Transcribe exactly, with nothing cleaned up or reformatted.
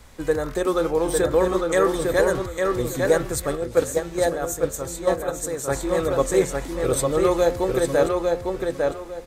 El delantero del Borussia Dortmund, Erling Haaland, el gigante español persigue a la sensación francesa Kylian Mbappé, pero solo logra concretar